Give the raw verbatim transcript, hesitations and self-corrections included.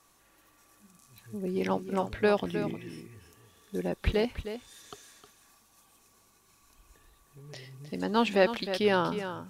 Vous voyez l'ampleur du, de la plaie. Et maintenant, je vais appliquer un,